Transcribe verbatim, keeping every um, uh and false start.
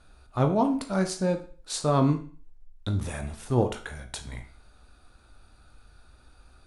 I want, I said, some, and then a thought occurred to me.